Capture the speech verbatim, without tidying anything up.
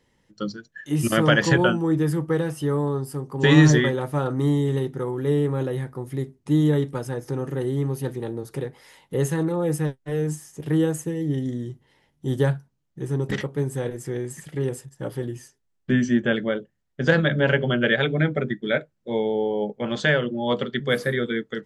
Entonces, Y no me son parece como tan... muy de superación, son como, Sí, sí, ay, va sí. la familia y problema, la hija conflictiva y pasa esto, nos reímos y al final nos cree. Esa no, esa es ríase y, y ya. Eso no toca pensar, eso es ríase, sea feliz. Sí, sí, tal cual. Entonces, ¿me, me recomendarías alguna en particular? O, o no sé, algún otro tipo de serie, otro tipo